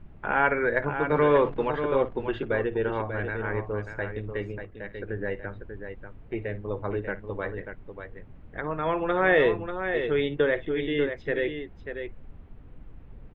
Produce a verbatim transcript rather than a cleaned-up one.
আর এখন তো ধরো তোমার সাথে আর খুব বেশি বাইরে বের হওয়া হয় না। আগে তো সাইকেল টাইকিং একসাথে যাইতাম, সেই টাইম গুলো ভালোই কাটতো বাইরে। এখন আমার মনে হয় এসব ইনডোর অ্যাক্টিভিটি ছেড়ে